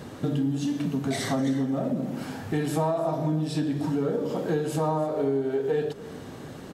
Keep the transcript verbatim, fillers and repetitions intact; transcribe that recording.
De musique, donc elle sera mélomane, elle va harmoniser les couleurs, elle va euh, être